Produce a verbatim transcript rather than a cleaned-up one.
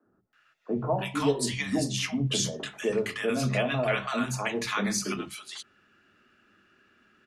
Rekordsieger ist Joop Zoetemelk, der das Rennen dreimal als Eintagesrennen für sich